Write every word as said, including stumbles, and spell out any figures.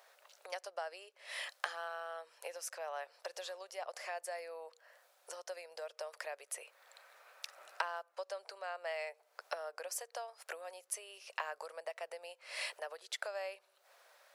Mňa to baví a je to skvelé, pretože ľudia odchádzajú s hotovým dortom v krabici. A potom tu máme Grosseto v Prúhonicích a Gourmet Academy na Vodičkovej.